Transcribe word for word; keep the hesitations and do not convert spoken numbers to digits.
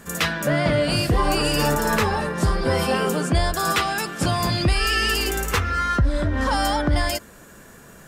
baby. Flowers never worked on me. Oh, now